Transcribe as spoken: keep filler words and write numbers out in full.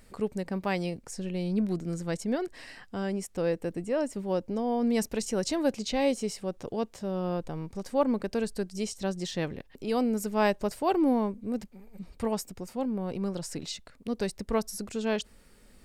крупной компании, к сожалению, не буду называть имен, не стоит это делать, вот, но он меня спросил, а чем вы отличаетесь вот от там, платформы, которая стоит в десять раз дешевле? И он называет платформу, ну, это просто платформу email-рассыльщик. Ну, то есть ты просто загружаешь